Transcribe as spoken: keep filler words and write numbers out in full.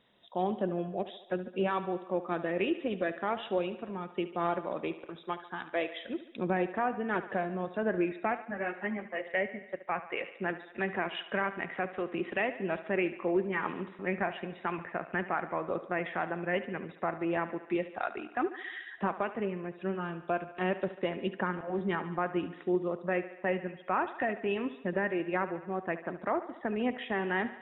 konta numurs, tad jābūt kaut kādai rīcībai, kā šo informāciju pārvaldīt pirms maksājuma veikšanas. Vai kā zināt, ka no sadarbības partnerā saņemtais rēķins ir patiess, nevis vienkārši krāpnieks atsūtīs rēķinu ar cerību, ka uzņēmums vienkārši viņu samaksās nepārbaudot, vai šādam rēķinam vispār bija jābūt piestādītam. Tāpat arī, ja mēs runājam par e-pastiem, it kā no uzņēmuma vadības lūdzot veikt steidzamus pārskaitījumus, tad arī ir jābūt noteiktam procesam iekšēnē,